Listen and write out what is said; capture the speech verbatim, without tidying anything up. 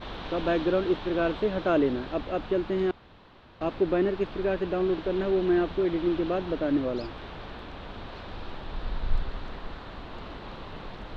का बैकग्राउंड इस प्रकार से हटा लेना है। अब अब चलते हैं, आपको बैनर किस प्रकार से डाउनलोड करना है वो मैं आपको एडिटिंग के बाद बताने वाला हूँ।